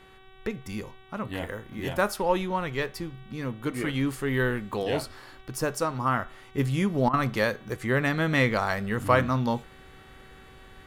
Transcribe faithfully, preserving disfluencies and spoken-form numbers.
big deal. I don't yeah. care. If yeah. that's all you want to get to, you know, good yeah. for you for your goals, yeah. but set something higher. If you want to get, if you're an M M A guy and you're fighting mm-hmm. on local,